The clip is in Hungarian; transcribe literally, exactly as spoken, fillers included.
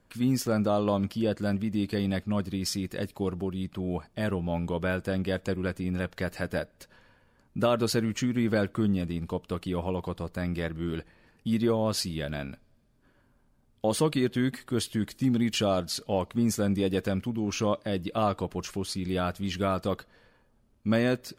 Queensland állam Queensland vidékeinek nagy részét egykor borító Eromanga beltenger területén repkedhetett. Dárdaszerű csőrével könnyedén kapta ki a halakat a tengerből, írja a C N N. A szakértők, köztük Tim Richards, a Queenslandi Egyetem tudósa egy állkapocs fosszíliát vizsgáltak, melyet